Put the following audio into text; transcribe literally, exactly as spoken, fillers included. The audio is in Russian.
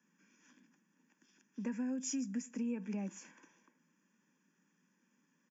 давай учись быстрее блядь